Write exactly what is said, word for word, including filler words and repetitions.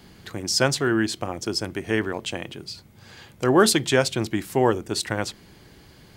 between sensory responses and behavioral changes. There were suggestions before that this trans